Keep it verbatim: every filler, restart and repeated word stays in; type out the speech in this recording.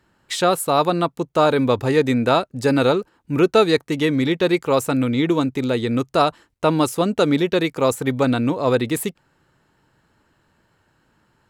ಕ್ಷ ಸಾವನ್ನಪ್ಪುತ್ತಾರೆಂಬ ಭಯದಿಂದ ಜನರಲ್ ಮೃತ ವ್ಯಕ್ತಿಗೆ ಮಿಲಿಟರಿ ಕ್ರಾಸ್ಅನ್ನು ನೀಡುವಂತಿಲ್ಲ ಎನ್ನುತ್ತಾ ತಮ್ಮ ಸ್ವಂತ ಮಿಲಿಟರಿ ಕ್ರಾಸ್ ರಿಬ್ಬನ್ಅನ್ನು ಅವರಿಗೆ ಸಿಕ್ಕಿಸಿದರು.